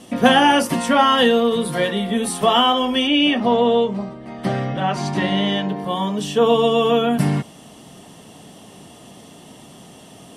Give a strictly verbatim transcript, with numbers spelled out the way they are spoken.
Past the trials, ready to swallow me whole, I stand upon the shore.